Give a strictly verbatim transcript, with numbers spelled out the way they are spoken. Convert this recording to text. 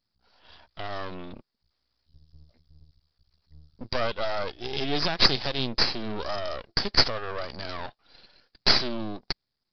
Um, but uh, it is actually heading to uh, Kickstarter right now to